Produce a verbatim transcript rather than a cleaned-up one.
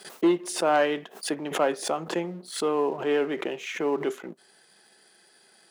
Each side signifies something, so here we can show different